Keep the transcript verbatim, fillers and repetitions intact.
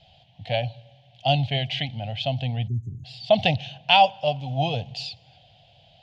Okay? Unfair treatment or something ridiculous. Something out of the woods.